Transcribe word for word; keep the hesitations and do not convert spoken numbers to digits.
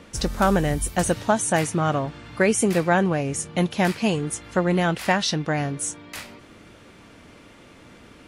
to prominence as a plus-size model, gracing the runways and campaigns for renowned fashion brands.